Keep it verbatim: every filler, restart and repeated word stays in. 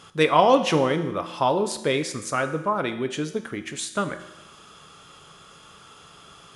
They all join with a hollow space inside the body, which is the creature's stomach.